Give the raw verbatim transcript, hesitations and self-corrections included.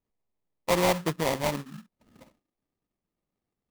और यार देखो, अगर